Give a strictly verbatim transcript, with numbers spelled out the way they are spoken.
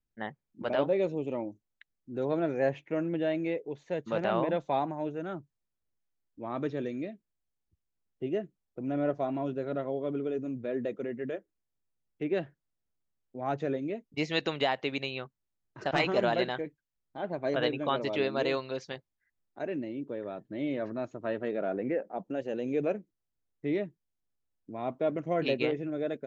ना, मैं बताओ। पता है क्या सोच रहा हूँ। देखो हम ना रेस्टोरेंट में जाएंगे उससे अच्छा ना, बताओ। मेरा फार्म हाउस है ना, वहां पे चलेंगे। ठीक है। तुमने मेरा फार्म हाउस देखा रखा होगा, बिल्कुल एकदम वेल डेकोरेटेड है। ठीक है। वहां चलेंगे। जिसमें तुम जाते भी नहीं हो, सफाई हाँ करवा बट, लेना। हाँ सफाई पता वफाई नहीं अपना कौन से करवा चूहे मरे लेंगे। होंगे उसमें। अरे नहीं कोई बात नहीं, अपना सफाई वफाई करा लेंगे, अपना चलेंगे उधर। ठीक है। वहां पे अपना थोड़ा ठीक है। डेकोरेशन वगैरह